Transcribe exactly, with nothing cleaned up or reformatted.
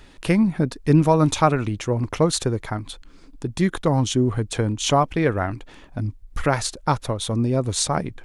King had involuntarily drawn close to the Count. The Duc d'Anjou had turned sharply around and pressed Athos on the other side.